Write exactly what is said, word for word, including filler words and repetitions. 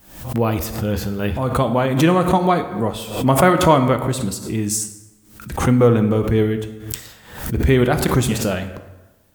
Wait, personally. I can't wait. And do you know what I can't wait, Ross? My favourite time about Christmas is the Crimbo Limbo period. The period after Christmas yeah. Day.